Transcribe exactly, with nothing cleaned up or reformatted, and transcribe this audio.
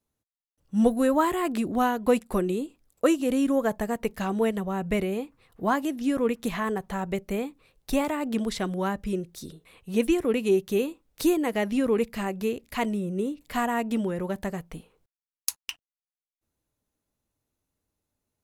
Mũgwĩ wa rangi wa ngoikoni ũigĩrĩirwo gatagatĩ ka mwena wa mbere wa gĩthiũrũrĩ kĩhana ta mbete kĩa rangi mũcamu wa pinki. Gĩthiũrũrĩ gĩkĩ kĩna gathiũrũrĩ kangĩ kanini ka rangi mwerũ gatagatĩ.